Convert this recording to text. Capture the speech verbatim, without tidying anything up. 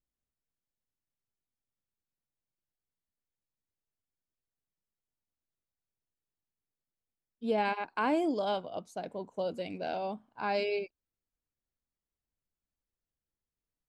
Yeah, I love upcycle clothing though. I